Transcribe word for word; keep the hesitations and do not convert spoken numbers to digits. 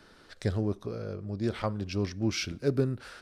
كان هو مدير حملة جورج بوش الابن،